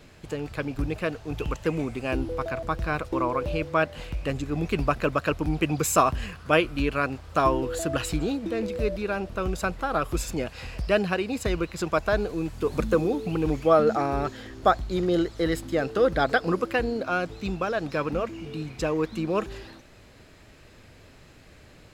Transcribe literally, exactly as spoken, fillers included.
Yang kami gunakan untuk bertemu dengan pakar-pakar, orang-orang hebat dan juga mungkin bakal-bakal pemimpin besar baik di rantau sebelah sini dan juga di rantau Nusantara khususnya. Dan hari ini saya berkesempatan untuk bertemu menemu bual uh, Pak Emil Elistianto Dardak, merupakan uh, timbalan Gubernur di Jawa Timur.